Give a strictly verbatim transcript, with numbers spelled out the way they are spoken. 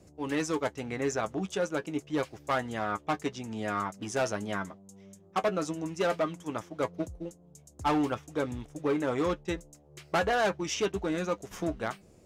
unaweza ukatengeneza butchers, lakini pia kufanya packaging ya bidhaa za nyama. Hapa tunazungumzia labda mtu unafuga kuku au unafuga mfugo aina yoyote, badala ya kuishia tu kwenye kufuga,